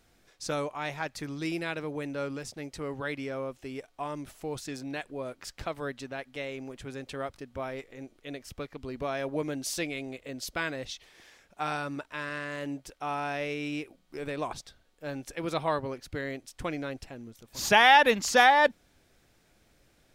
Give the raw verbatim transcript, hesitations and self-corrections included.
So I had to lean out of a window listening to a radio of the Armed Forces Network's coverage of that game, which was interrupted by in, inexplicably by a woman singing in Spanish. Um, and I they lost. And it was a horrible experience. twenty-nine ten was the final. Sad and sad.